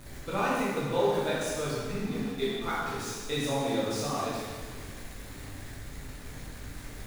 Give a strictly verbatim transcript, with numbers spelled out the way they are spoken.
But I think the bulk of experts' opinion in practice is on the other side.